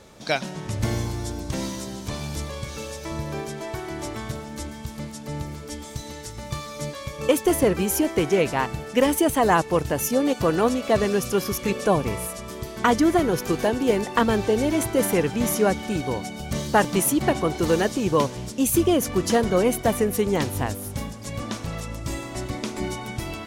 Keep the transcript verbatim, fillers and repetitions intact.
Acá. Este servicio te llega gracias a la aportación económica de nuestros suscriptores. Ayúdanos tú también a mantener este servicio activo. Participa con tu donativo y sigue escuchando estas enseñanzas.